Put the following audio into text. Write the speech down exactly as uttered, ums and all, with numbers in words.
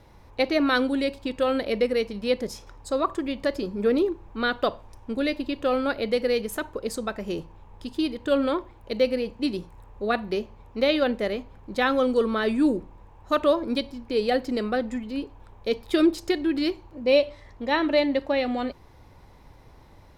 ete ma nguleki ki tolno e degré ji jeetati so waktuji tati joni ma top nguleki ki tolno e degré ji sappo e subaka he kikiɗi tolno e degré ji ɗiɗi wadde nde yontere jangol ngol ma yu hoto jettidde yaltine mbajjuji e comci teddude de ngam rende koye mon